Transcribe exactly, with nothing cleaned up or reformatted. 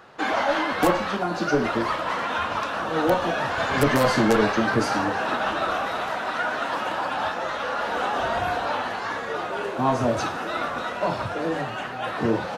What did you like to drink with? Uh, what the glass of water drink this time? How's that? Oh, yeah. Cool.